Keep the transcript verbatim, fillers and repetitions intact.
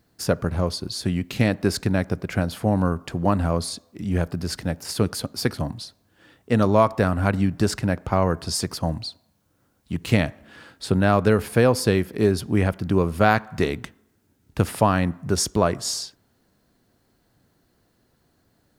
separate houses. So you can't disconnect at the transformer to one house. You have to disconnect six, six homes. In a lockdown, how do you disconnect power to six homes? You can't. So now their fail-safe is we have to do a vac dig to find the splice.